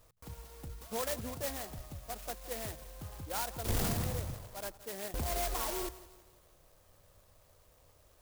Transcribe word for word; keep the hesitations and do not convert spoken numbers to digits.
थोड़े झूठे हैं पर सच्चे हैं, यार कभी मेरे पर अच्छे हैं मेरे भाई।